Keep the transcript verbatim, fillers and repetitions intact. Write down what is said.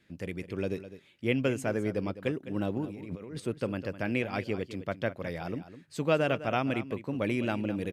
தெரிவித்துள்ளது. எண்பது சதவீத மக்கள் உணவு, எரிபொருள், சுத்தமற்ற தண்ணீர் ஆகியவற்றின் பற்றாக்குறையாலும் சுகாதார பராமரிப்புக்கும் வழியில்லாமலும்